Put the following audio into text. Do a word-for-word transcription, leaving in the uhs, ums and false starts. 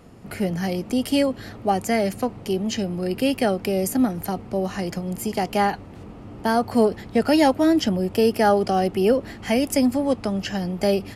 權係 D Q 或者係覆檢傳媒機構嘅新聞發佈系統資格㗎。包括若果有關傳媒機構代表喺政府活動場地